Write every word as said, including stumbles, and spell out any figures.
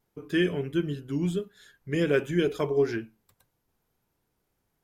Votée en deux mille douze, mais elle a dû être abrogée.